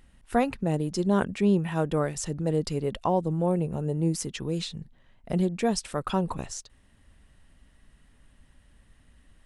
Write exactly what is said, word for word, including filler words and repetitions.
Frank Matty did not dream how Doris had meditated all the morning on the new situation, and had dressed for conquest.